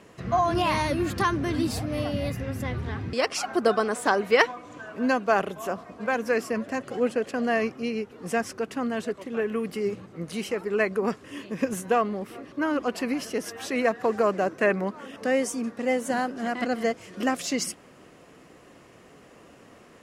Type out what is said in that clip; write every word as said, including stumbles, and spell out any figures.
O nie, już tam byliśmy, jest masakra. Jak się podoba na Salwie? No bardzo, bardzo jestem tak urzeczona i zaskoczona, że tyle ludzi dzisiaj wyległo z domów. No oczywiście sprzyja pogoda temu. To jest impreza naprawdę dla wszystkich.